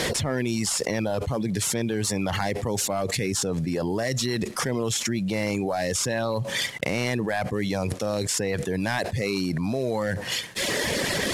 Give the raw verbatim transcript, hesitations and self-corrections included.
attorneys and uh, public defenders in the high-profile case of the alleged criminal street gang Y S L and rapper Young Thug say if they're not paid more,